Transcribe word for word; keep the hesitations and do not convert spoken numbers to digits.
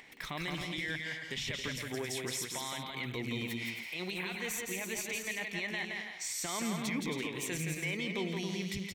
Come and hear the shepherd's voice, respond and believe. And we have this we have this statement at the end that some do believe. It says many believed